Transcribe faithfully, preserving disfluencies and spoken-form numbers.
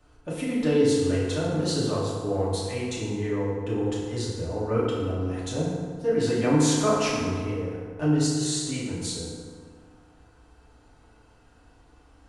A few days later, Missus Osborne's eighteen-year-old daughter Isabel wrote in a letter, "There is a young Scotchman here, a Mister Stevenson."